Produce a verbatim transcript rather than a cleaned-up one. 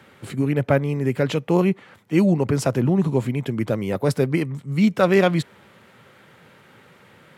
figurine panini dei calciatori, e uno, pensate, l'unico che ho finito in vita mia, questa è vita vera vissuta.